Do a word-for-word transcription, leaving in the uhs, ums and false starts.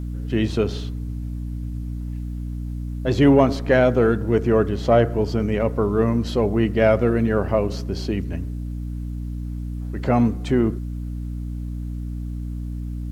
Jesus, as you once gathered with your disciples in the upper room, so we gather in your house this evening. We come to